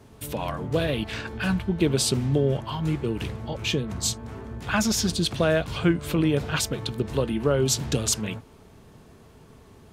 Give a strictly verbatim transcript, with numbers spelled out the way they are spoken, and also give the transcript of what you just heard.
far away and will give us some more army building options. As a Sisters player, hopefully an aspect of the Bloody Rose does make